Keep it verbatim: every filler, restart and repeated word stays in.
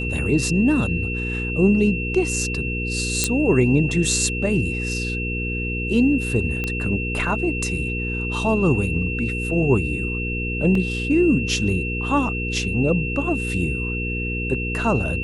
there is none, only distance soaring into space, infinite concavity hollowing before you and hugely arching above you, the colour